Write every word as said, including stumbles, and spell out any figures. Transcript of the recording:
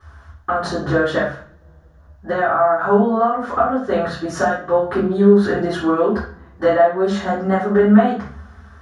answered Joseph. There are a whole lot of other things beside balky mules in this world that I wish had never been made.